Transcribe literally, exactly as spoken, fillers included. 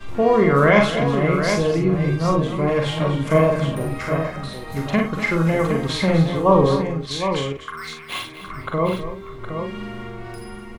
Poirier estimates that even those vast unfathomable tracts, the temperature never descends lower, because